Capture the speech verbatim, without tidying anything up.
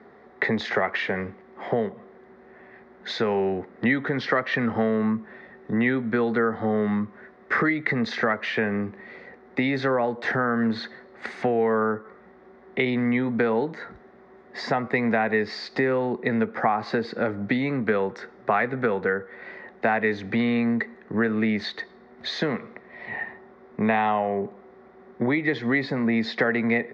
construction home. So new construction home, new builder home, pre-construction, these are all terms for a new build, something that is still in the process of being built by the builder, that is being released soon. Now, we just recently starting it